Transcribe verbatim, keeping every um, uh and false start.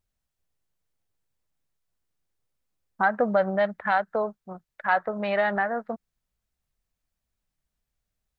हाँ तो बंदर था तो था तो मेरा ना, तो तुम।